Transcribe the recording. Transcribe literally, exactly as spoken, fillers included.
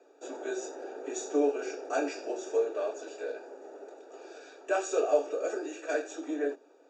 Zuges historisch anspruchsvoll darzustellen. Das soll auch der Öffentlichkeit zugänglich